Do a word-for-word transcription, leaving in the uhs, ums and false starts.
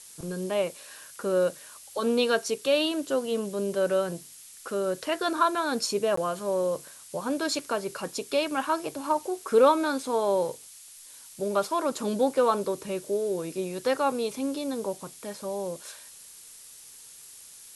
었는데 그 언니같이 게임 쪽인 분들은 그 퇴근하면은 집에 와서 뭐 한두 시까지 같이 게임을 하기도 하고 그러면서 뭔가 서로 정보 교환도 되고 이게 유대감이 생기는 것 같아서